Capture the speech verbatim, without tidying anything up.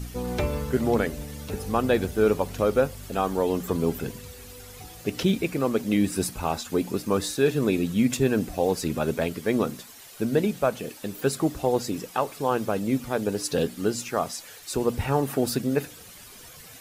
Good morning. It's Monday the third of October and I'm Roland from Milford. The key economic news this past week was most certainly the U-turn in policy by the Bank of England. The mini-budget and fiscal policies outlined by new Prime Minister Liz Truss saw the pound fall significantly.